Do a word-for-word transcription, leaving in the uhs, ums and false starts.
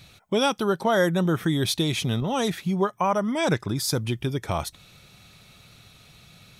Without the required number for your station in life, you were automatically subject to the cost.